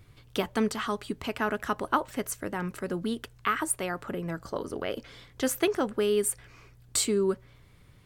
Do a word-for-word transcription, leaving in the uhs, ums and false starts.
Get them to help you pick out a couple outfits for them for the week as they are putting their clothes away. Just think of ways to